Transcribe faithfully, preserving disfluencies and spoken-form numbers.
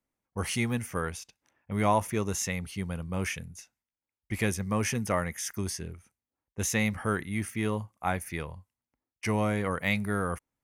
We're human first, and we all feel the same human emotions. Because emotions aren't exclusive. The same hurt you feel, I feel. Joy or anger or